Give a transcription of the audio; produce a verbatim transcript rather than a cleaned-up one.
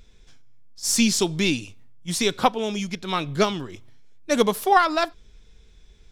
Cecil B. You see a couple of them, you get to Montgomery. Nigga, before I left,